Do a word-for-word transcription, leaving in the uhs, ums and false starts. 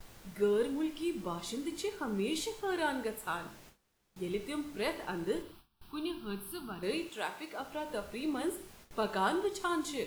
غٲر مُلکی باشنٛدٕ چھِ ہمیشہِ حٲران گژھان ییٚلہِ تِم پرٛٮ۪تھ اندٕ کُنہِ حٲدثہٕ ورٲے ٹریفک افراتفری منٛز پکان وٕچھان چھِ۔